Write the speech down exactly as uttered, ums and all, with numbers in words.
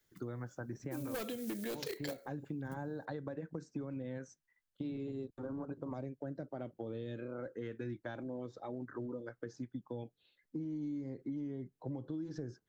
tú me estás diciendo. Okay, al final hay varias cuestiones que debemos de tomar en cuenta para poder eh, dedicarnos a un rubro en específico. Y, y como tú dices,